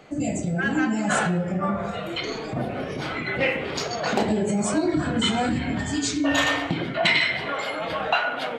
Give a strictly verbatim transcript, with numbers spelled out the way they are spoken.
Заслуги за птичьими